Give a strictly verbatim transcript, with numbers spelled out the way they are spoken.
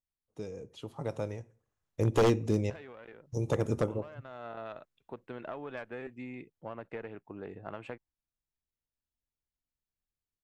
ت- تشوف حاجة تانية. انت ايه الدنيا؟ ايوه ايوه. انت كانت ايه والله تجربتك؟ انا كنت من اول اعدادي وانا كاره الكليه، انا مش